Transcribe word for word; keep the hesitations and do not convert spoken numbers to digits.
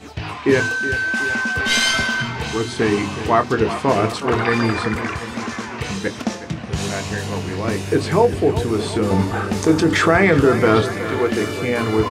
if, if, let's say, cooperative thoughts or maybe some, we're not hearing what we like, it's helpful to assume that they're trying their best to do what they can with